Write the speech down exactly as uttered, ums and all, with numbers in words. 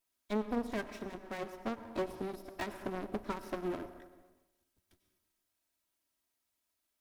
In construction, a price book is used to estimate the cost of work.